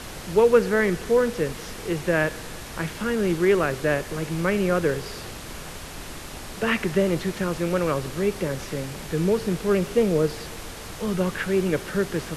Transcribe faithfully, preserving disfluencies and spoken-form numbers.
what was very important is that I finally realized that, like many others, back then in two thousand one when I was breakdancing, the most important thing was all about creating a purpose of